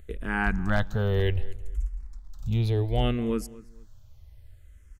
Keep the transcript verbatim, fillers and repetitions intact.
Add record. User one was